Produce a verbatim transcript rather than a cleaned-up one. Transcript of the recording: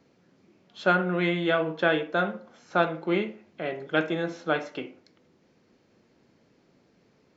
Shan Rui Yao Cai Tang Soon Kuih and Glutinous Rice Cake